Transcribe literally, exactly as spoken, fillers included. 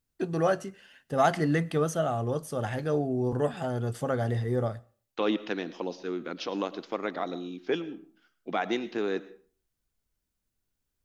ممكن دلوقتي تبعت لي اللينك مثلا على الواتس ولا حاجة ونروح نتفرج عليها، ايه رأيك؟ طيب تمام خلاص، يبقى ان شاء الله هتتفرج على الفيلم وبعدين ت-